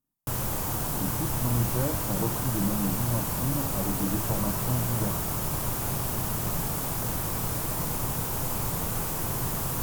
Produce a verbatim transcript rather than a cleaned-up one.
Les poutres monétaires sont repris des monnaies byzantines avec des déformations diverses.